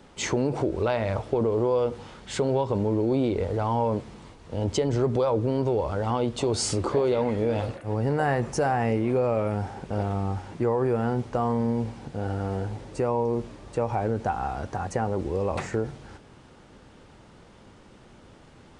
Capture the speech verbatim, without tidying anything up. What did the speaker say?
穷苦累，或者说生活很不如意，然后嗯坚持不要工作，然后就死磕摇滚乐。我现在在一个呃幼儿园当呃教教孩子打打架子鼓的老师。